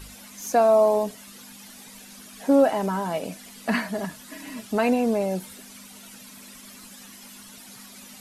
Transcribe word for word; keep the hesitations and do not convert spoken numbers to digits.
So, who am I? My name is